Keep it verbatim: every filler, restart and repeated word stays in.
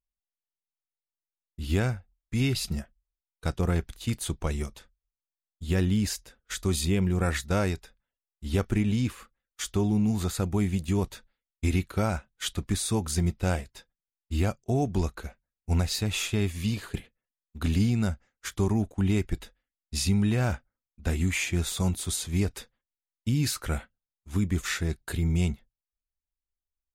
Я — песня, которая птицу поет. Я лист, что землю рождает. Я прилив, что луну за собой ведет, и река, что песок заметает. Я облако, уносящее вихрь, глина, что руку лепит, земля, дающая солнцу свет, искра, выбившая кремень.